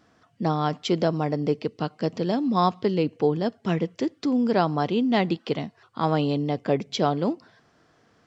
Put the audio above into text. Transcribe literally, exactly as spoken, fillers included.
நான் அச்சுத மடந்தைக்கு பக்கத்தில் மாப்பிள்ளை போல் படுத்து தூங்குற மாதிரி நடிக்கிறேன். அவன் என்ன கடிச்சாலும்